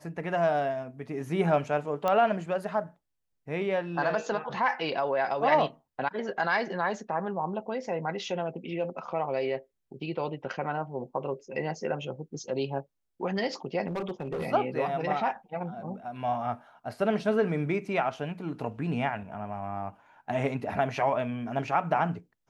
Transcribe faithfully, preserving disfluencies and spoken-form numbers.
انت كده بتأذيها ومش عارف إيه. قلت لها لا انا مش بأذي حد. هي ال انا بس باخد حقي، او او يعني اه انا عايز انا عايز انا عايز اتعامل معامله كويسه يعني. معلش انا ما تبقيش جايه متاخره عليا وتيجي تقعدي تدخلي عليا في المحاضره وتساليني اسئله مش المفروض تساليها، واحنا نسكت يعني. برضو خلي يعني بالظبط لو يعني احنا لينا ما حق يعني. اه ما اصل انا مش نازل من بيتي عشان انت اللي تربيني يعني. انا ما اه انت احنا مش عو... انا مش عبد عندك.